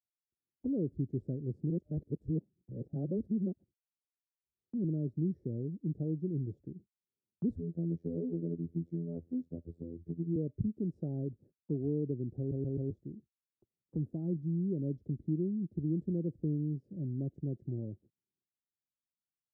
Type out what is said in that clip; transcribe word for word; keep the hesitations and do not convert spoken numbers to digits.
Hello, future site listeners. Back to it. How about you? Harmonized new show, Intelligent Industry. This week on the show, we're going to be featuring our first episode to give you a peek inside the world of intelligent industry. From five G and edge computing to the Internet of Things and much, much more.